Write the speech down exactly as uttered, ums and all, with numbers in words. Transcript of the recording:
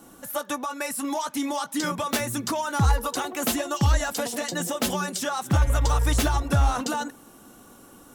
Es hat über Mason Morty, Morty über Mason Corner. Also krank ist hier nur euer Verständnis von Freundschaft. Langsam raff ich Lambda und land